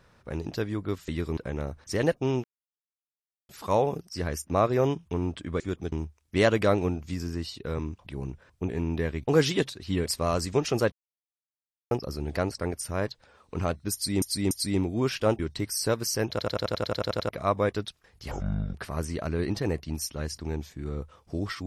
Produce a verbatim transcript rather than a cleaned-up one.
ein Interview geführt mit einer sehr netten Frau. Sie heißt Marion und überführt mit dem Werdegang und wie sie sich ähm, und in der Region engagiert hier. Zwar, sie wohnt schon seit also eine ganz lange Zeit und hat bis zu ihrem, zu ihrem, zu ihrem Ruhestand Bibliothek Service Center gearbeitet. Die haben quasi alle Internetdienstleistungen für Hochschulen